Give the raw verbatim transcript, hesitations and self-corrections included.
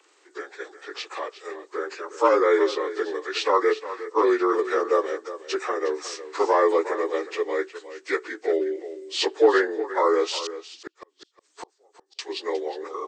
Bandcamp takes a cut. And Bandcamp Friday is a thing that they started early during the pandemic to kind of provide like an event to like get people supporting artists because performance was no longer